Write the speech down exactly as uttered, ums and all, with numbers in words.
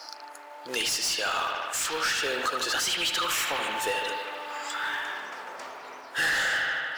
nächstes Jahr vorstellen konnte, dass ich mich darauf freuen werde.